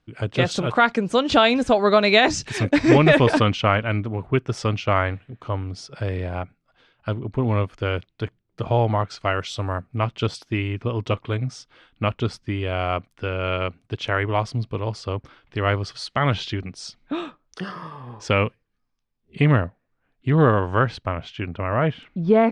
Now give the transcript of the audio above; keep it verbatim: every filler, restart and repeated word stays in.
I just, get some I, cracking sunshine is what we're going to get. Some wonderful sunshine, and with the sunshine comes a, uh, I put one of the, the, the hallmarks of Irish summer, not just the little ducklings, not just the uh, the the cherry blossoms, but also the arrivals of Spanish students. So, Emer, you were a reverse Spanish student, am I right? Yes,